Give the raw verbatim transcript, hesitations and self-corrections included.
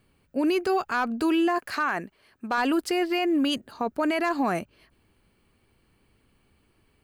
ᱩᱱᱤ ᱫᱚ ᱟᱵᱽᱫᱩᱞᱞᱟᱦ ᱠᱷᱟᱱ ᱵᱟᱞᱩᱪᱮᱨ ᱨᱮᱱ ᱢᱤᱫ ᱦᱚᱯᱚᱱᱮᱨᱟ ᱦᱚᱸᱭ